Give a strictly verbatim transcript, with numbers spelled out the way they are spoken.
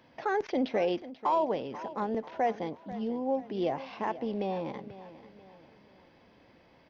Concentrate always on the present. You will be a happy man.